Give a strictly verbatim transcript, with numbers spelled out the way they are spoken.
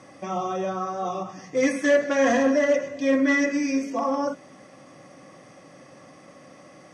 आया इससे पहले कि मेरी सांस